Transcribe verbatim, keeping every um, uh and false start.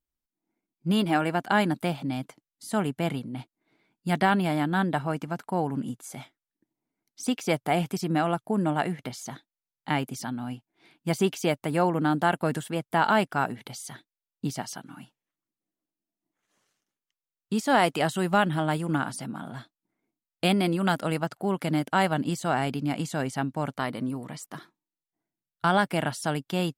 Niin he olivat aina tehneet, se oli perinne, ja Danya ja Nanda hoitivat koulun itse. Siksi, että ehtisimme olla kunnolla yhdessä, äiti sanoi, ja siksi, että jouluna on tarkoitus viettää aikaa yhdessä, isä sanoi. Isoäiti asui vanhalla juna-asemalla. Ennen junat olivat kulkeneet aivan isoäidin ja isoisän portaiden juuresta. Alakerrassa oli keittiö